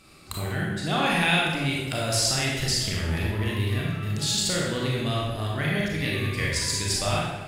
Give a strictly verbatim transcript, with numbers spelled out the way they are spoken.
Corner. So now I have the uh, scientist cameraman. We're going to need him. And let's just start loading him up um, right here at the beginning. Who cares? It's a good spot.